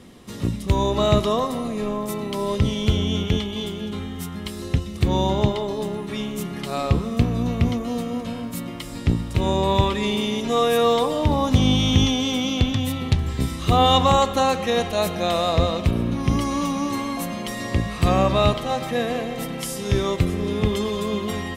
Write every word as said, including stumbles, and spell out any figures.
戸惑うように飛び交う鳥のように羽ばたけ高く羽ばたけ強く